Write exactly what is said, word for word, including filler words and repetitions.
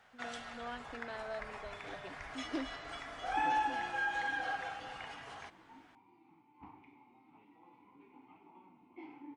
No, no hace nada ni daño a la gente.